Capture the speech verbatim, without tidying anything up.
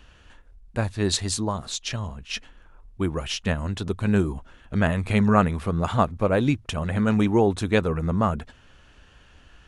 That is his last charge. We rushed down to the canoe. A man came running from the hut, but I leaped on him and we rolled together in the mud.